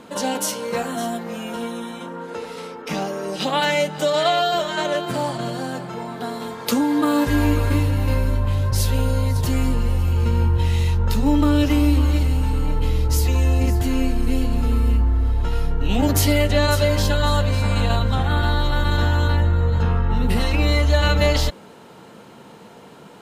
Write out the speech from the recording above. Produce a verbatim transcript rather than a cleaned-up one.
যাচ্ছি আমি কাল হয়তো আর থাকবো না তোমারই স্মৃতি তোমারই স্মৃতি মুছে যাবে সবই আমার ভেঙে যাবে।